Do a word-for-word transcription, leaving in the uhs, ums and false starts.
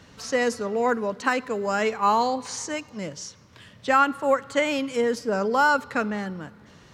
says the Lord will take away all sickness. John fourteen is the love commandment.